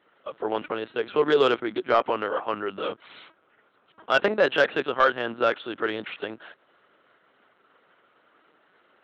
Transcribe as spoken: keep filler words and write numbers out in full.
uh, for one twenty-six. We'll reload if we get, drop under one hundred, though. I think that Jack six of hard hands is actually pretty interesting.